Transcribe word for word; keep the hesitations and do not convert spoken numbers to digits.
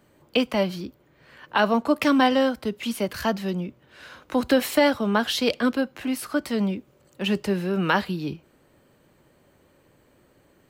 et ta vie, avant qu'aucun malheur te puisse être advenu, pour te faire marcher un peu plus retenu, je te veux marier.